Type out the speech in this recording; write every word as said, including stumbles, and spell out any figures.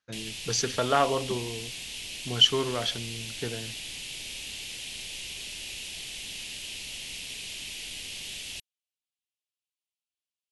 أيوة. بس الفلاحة برضو مشهور عشان كده يعني.